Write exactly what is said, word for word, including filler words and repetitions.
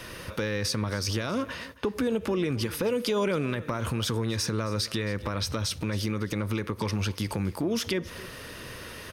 σε μαγαζιά, το οποίο είναι πολύ ενδιαφέρον και ωραίο είναι να υπάρχουν σε γωνιές της Ελλάδας και παραστάσεις που να γίνονται και να βλέπει ο κόσμος εκεί κωμικούς. Και